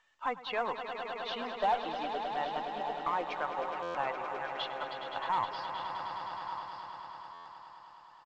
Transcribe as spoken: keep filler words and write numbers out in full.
By Jove, she's that easy to met that even I tremble with anxiety whenever she comes into the house.